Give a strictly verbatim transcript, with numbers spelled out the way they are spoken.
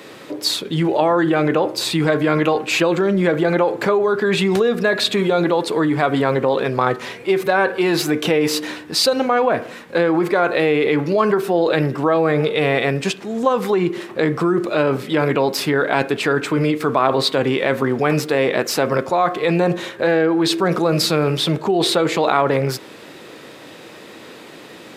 You are young adults, you have young adult children, you have young adult coworkers, you live next to young adults, or you have a young adult in mind. If that is the case, send them my way. Uh, we've got a, a wonderful and growing and, and just lovely uh, group of young adults here at the church. We meet for Bible study every Wednesday at seven o'clock, and then uh, we sprinkle in some, some cool social outings.